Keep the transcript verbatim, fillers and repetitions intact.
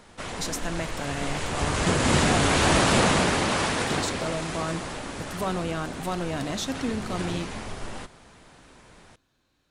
és aztán megtalálják a társadalomban. Van olyan, van olyan esetünk, ami